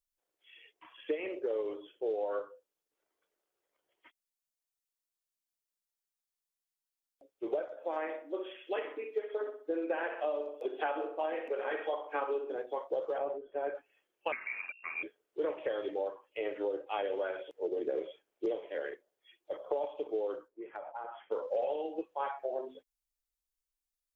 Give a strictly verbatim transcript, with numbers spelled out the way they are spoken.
Same goes for the web client. Looks slightly different than that of the tablet client. When I talk tablets and I talk web browsers, guys, we don't care anymore. Android, iOS, or Windows. We don't care anymore. Across the board, we have apps for all the platforms